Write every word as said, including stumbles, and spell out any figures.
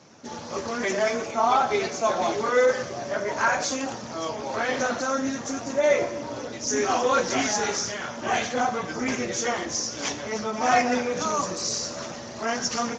According to every thought, every word, every action. Friends, I'm telling you the truth today. See the Lord Jesus, you have a breathing chance. In the mighty name of Jesus. Friends, come